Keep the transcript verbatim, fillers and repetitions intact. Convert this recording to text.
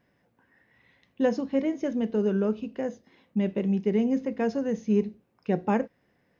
Las sugerencias metodológicas me permitiré en este caso decir que aparte